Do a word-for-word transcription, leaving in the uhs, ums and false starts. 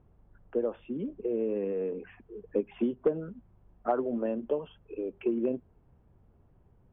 pero sí eh, existen argumentos eh, que identifican